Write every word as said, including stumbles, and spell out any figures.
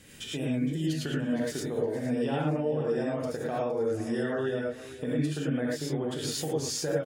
in eastern New Mexico, and the Llano, or the Llano Estacado is the area in eastern New Mexico which is full of steppe